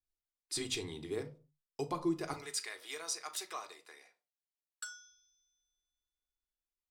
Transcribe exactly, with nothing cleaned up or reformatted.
Cvičení dvě. Opakujte anglické výrazy a překládejte je.